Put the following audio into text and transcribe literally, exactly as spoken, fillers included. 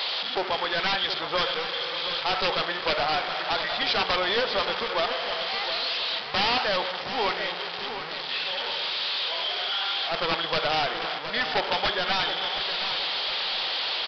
Kwa pamoja nanyi siku zote hata ukamilifu wa dahari. Hakikisho ambalo Yesu ametupa baada ya ufufuo ni hata ukamilifu wa dahari. Nipo pamoja nanyi